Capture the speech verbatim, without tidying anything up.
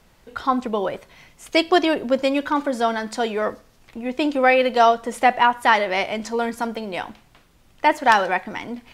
comfortable with. Stick with your within your comfort zone until you're you think you're ready to go, to step outside of it and to learn something new. That's what I would recommend.